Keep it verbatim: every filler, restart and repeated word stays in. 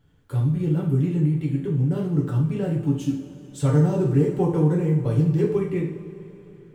கம்பியெல்லாம் வெளியில நீட்டிக்கிட்டு முன்னால ஒரு கம்பி லாரி போச்சு. சடனா அது பிரேக் போட்ட உடனே பயந்தே போயிட்டேன்.